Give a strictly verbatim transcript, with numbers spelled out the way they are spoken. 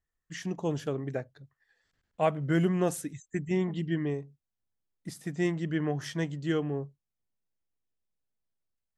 Şunu konuşalım bir dakika. Abi bölüm nasıl? İstediğin gibi mi? İstediğin gibi mi? Hoşuna gidiyor mu?